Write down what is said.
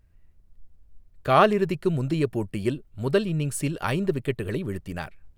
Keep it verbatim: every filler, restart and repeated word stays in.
காலிறுதிக்கு முந்தைய போட்டியில் முதல் இன்னிங்ஸில் ஐந்து விக்கெட்டுகளை வீழ்த்தினார்.